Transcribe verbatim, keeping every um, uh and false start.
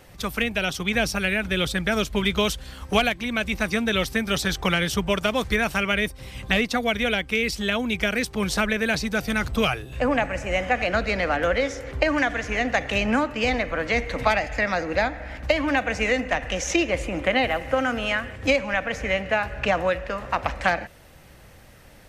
frente a la subida salarial de los empleados públicos o a la climatización de los centros escolares. Su portavoz, Piedad Álvarez, le ha dicho a Guardiola que es la única responsable de la situación actual. Es una presidenta que no tiene valores, es una presidenta que no tiene proyecto para Extremadura, es una presidenta que sigue sin tener autonomía y es una presidenta que ha vuelto a pactar.